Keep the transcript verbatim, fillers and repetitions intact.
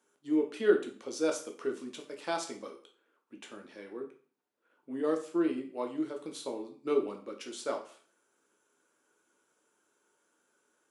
You appear to possess the privilege of the casting vote, returned Hayward. We are three, while you have consulted no one but yourself.